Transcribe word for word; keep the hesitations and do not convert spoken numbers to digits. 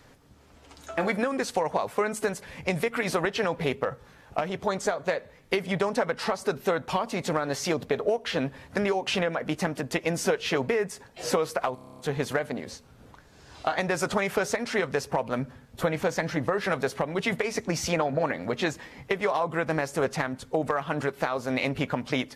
And we've known this for a while. For instance, in Vickery's original paper, uh, he points out that if you don't have a trusted third party to run a sealed bid auction, then the auctioneer might be tempted to insert shield bids so as to alter his revenues. Uh, and there's a twenty-first century of this problem, twenty-first century version of this problem, which you've basically seen all morning, which is if your algorithm has to attempt over one hundred thousand N P complete